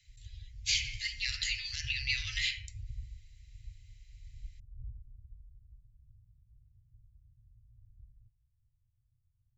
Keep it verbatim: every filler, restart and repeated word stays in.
impegnato in una riunione.